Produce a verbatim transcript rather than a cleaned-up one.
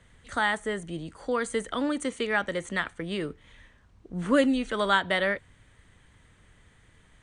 classes, beauty courses, only to figure out that it's not for you. Wouldn't you feel a lot better